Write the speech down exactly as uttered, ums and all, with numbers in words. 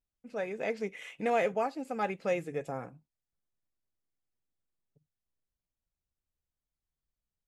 Play is actually, you know what? Watching somebody play is a good time.